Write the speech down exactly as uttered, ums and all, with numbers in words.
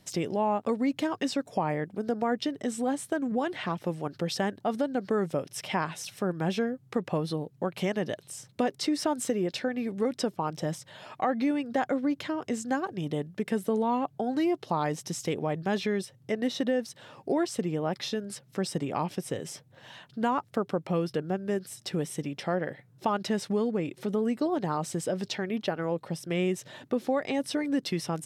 state law, a recount is required when the margin is less than one half of one percent of the number of votes cast for a measure, proposal, or candidates. But Tucson City Attorney Rota Fontes arguing that a recount is not needed because the law only applies to statewide measures, initiatives, or city elections for city offices, not for proposed amendments to a city charter. Fontes will wait for the legal analysis of Attorney General Chris Mayes before answering the Tucson